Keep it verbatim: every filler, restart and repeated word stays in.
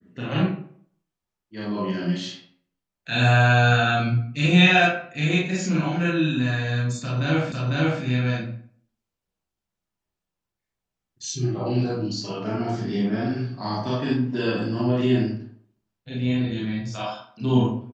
تمام. يلا بينا ماشي. آم، ايه هي ايه هي اسم العملة المستخدمة في استخدامها في اليابان؟ اسم العملة المستخدمة في اليابان أعتقد إن هو الين. الين الياباني، صح. دورك.